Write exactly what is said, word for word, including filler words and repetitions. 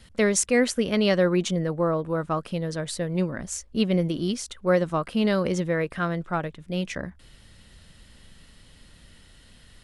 There is scarcely any other region in the world where volcanoes are so numerous, even in the East, where the volcano is a very common product of nature.